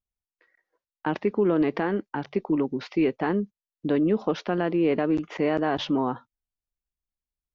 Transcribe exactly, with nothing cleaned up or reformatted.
Artikulu honetan, artikulu guztietan, doinu jostalari erabiltzea da asmoa.